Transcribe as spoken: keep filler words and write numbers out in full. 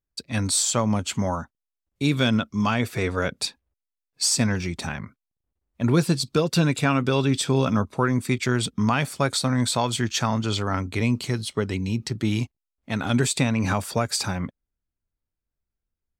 and so much more. Even my favorite, Synergy Time. And with its built-in accountability tool and reporting features, MyFlexLearning solves your challenges around getting kids where they need to be and understanding how flex time